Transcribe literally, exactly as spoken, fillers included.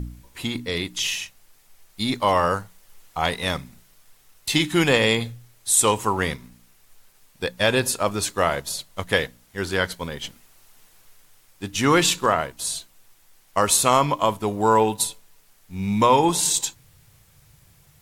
P H E R I M. Tikkunei Soferim, the edits of the scribes. Okay, here's the explanation. The Jewish scribes are some of the world's most